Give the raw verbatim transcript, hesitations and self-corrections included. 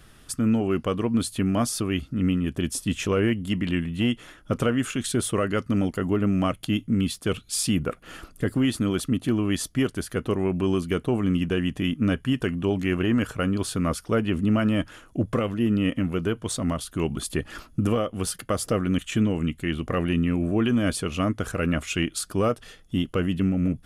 Новые подробности массовой, не менее тридцати человек, гибели людей, отравившихся суррогатным алкоголем марки «Мистер Сидор». Как выяснилось, метиловый спирт, из которого был изготовлен ядовитый напиток, долгое время хранился на складе, внимание, управления эм вэ дэ по Самарской области. Два высокопоставленных чиновника из управления уволены, а сержант, охранявший склад и, по-видимому,